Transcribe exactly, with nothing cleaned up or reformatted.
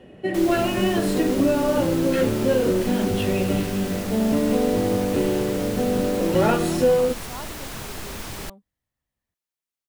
Midwest abroad with the country. Russell.